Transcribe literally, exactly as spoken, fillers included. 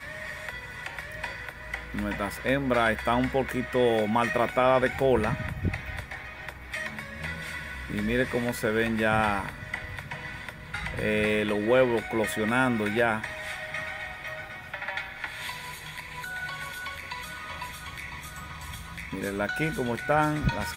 Nuestras hembras están un poquito maltratadas de cola. Y mire cómo se ven ya eh, los huevos eclosionando ya. Miren aquí cómo están las